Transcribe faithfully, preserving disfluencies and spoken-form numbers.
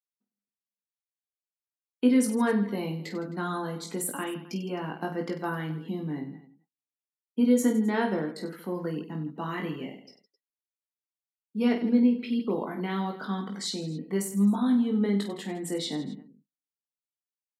It is one thing to acknowledge this idea of a divine human. It is another to fully embody it. Yet many people are now accomplishing this monumental transition.